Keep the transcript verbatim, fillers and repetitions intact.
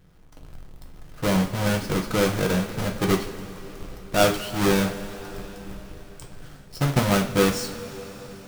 from here, so let's go ahead and connect it out here, something like this.